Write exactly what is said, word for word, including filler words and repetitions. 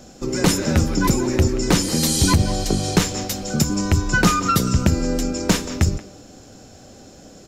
The best to ever do it.